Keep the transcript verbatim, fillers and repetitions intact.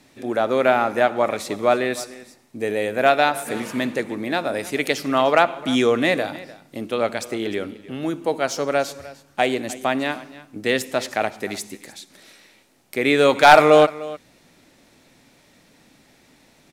Depuradora de aguas residuales de Ledrada, felizmente culminada. Decir que es una obra pionera en toda Castilla y León. Muy pocas obras hay en España de estas características. Querido Carlos,